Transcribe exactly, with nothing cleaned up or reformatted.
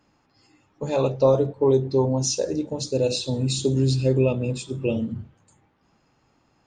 O relatório coletou uma série de considerações sobre os regulamentos do plano.